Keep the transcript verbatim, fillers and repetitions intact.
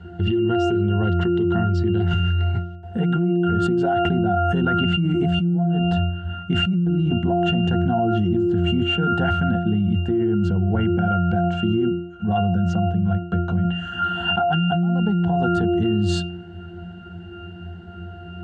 If you invested in the right cryptocurrency then. Agreed, Chris, exactly that. Like if you if you wanted, if you believe blockchain technology is the future, definitely Ethereum's a way better bet for you rather than something like Bitcoin. And another big positive is